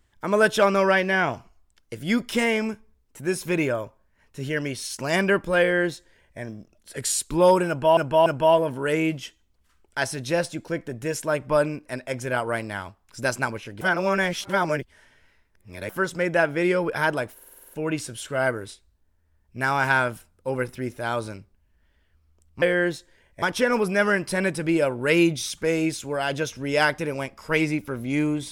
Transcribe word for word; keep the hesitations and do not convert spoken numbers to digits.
I'm gonna let y'all know right now, if you came to this video to hear me slander players and explode in a ball, in a ball, in a ball of rage, I suggest you click the dislike button and exit out right now, because that's not what you're getting. When I first made that video, I had like forty subscribers. Now I have over three thousand. My channel was never intended to be a rage space where I just reacted and went crazy for views.